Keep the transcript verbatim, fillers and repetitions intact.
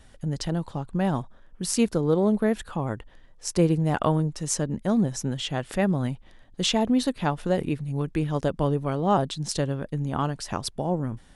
and the ten o'clock mail received a little engraved card stating that, owing to sudden illness in the Shad family, the Shad Musicale for that evening would be held at Bolivar Lodge instead of in the Onyx House ballroom.